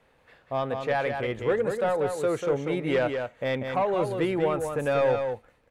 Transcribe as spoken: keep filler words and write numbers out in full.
on the chatting cage. We're going to start with social media, and Carlos V wants to know,